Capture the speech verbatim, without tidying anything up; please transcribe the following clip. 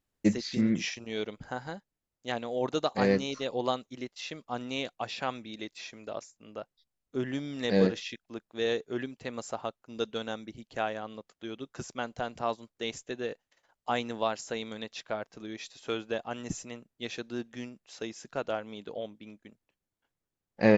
hissettiğini İletişim, düşünüyorum. Hı hı. Yani orada da evet, anneyle olan iletişim anneyi aşan bir iletişimdi aslında. Ölümle evet, barışıklık ve ölüm teması hakkında dönen bir hikaye anlatılıyordu. Kısmen Ten Thousand Days'te de aynı varsayım öne çıkartılıyor. İşte sözde annesinin yaşadığı gün sayısı kadar mıydı? on bin gün.